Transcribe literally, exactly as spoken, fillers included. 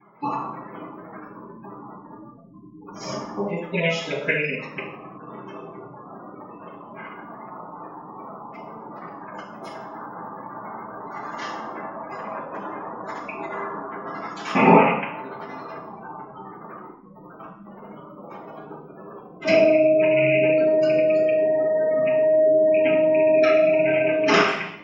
Okay, finish the printing.